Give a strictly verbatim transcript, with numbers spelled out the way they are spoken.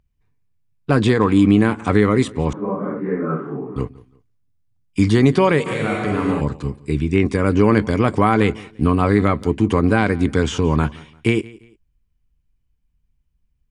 La Gerolimina aveva risposto: il genitore era appena morto, evidente ragione per la quale non aveva potuto andare di persona, e